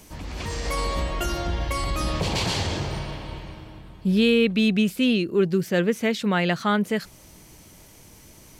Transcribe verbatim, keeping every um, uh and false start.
ये BBC Urdu service है। शुमाइला खान से